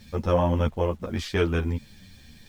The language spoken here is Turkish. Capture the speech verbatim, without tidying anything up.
tamamına konutlar, iş yerlerinin